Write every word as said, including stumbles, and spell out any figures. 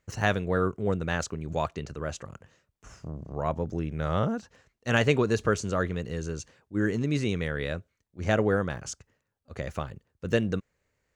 having wear, worn the mask when you walked into the restaurant? Probably not. And I think what this person's argument is, is we were in the museum area. We had to wear a mask. Okay, fine. But then the